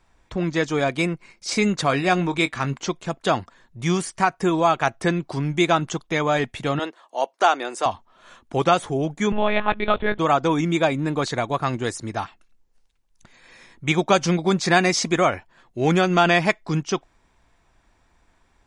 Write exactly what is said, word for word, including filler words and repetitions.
통제조약인 신전략무기 감축협정 뉴스타트와 같은 군비 감축 대화일 필요는 없다면서 보다 소규모의 합의가 되더라도 의미가 있는 것이라고 강조했습니다. 미국과 중국은 지난해 십일월 오 년 만에 핵 군축